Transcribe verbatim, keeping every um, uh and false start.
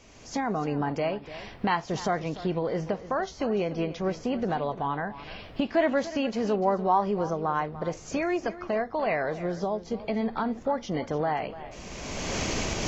ceremony Monday. Master Sergeant Keeble is the first Sioux Indian to receive the Medal of Honor. He could have received his award while he was alive, but a series of clerical errors resulted in an unfortunate delay.